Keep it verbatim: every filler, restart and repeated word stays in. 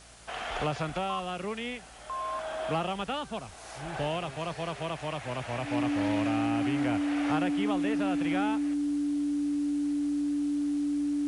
La centrada de Rooney. La rematada fora. Fora, fora, fora, fora, fora, fora, fora, fora, fora. Vinga. Ara aquí Valdés ha de trigar